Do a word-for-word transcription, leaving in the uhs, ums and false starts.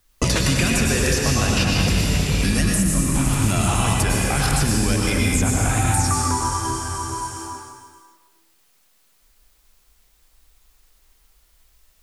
Die ganze Welt ist online. Lenzen und Partner heute achtzehn Uhr in Sat eins.